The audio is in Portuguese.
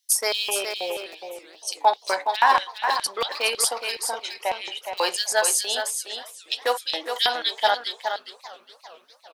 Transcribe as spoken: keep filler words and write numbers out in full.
você se comportar, desbloqueia o seu cartão de crédito, coisas assim, que eu fui entrando naquela